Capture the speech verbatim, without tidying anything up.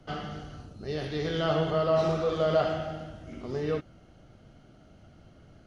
من يهده الله فلا مضل له ومن